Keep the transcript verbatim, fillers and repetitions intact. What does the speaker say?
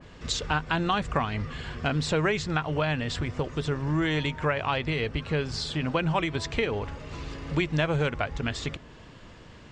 And knife crime. Um, so raising that awareness we thought was a really great idea because, you know, when Holly was killed, we'd never heard about domestic